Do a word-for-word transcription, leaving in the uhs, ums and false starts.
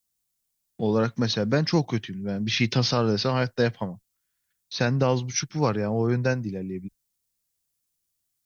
olarak mesela ben çok kötüyüm. Ben bir şey tasarlasam hayatta yapamam. Sende az buçuk bu var yani o yönden de ilerleyebilir.